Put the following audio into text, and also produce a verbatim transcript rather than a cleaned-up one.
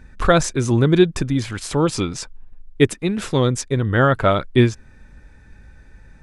press is limited to these resources, its influence in America is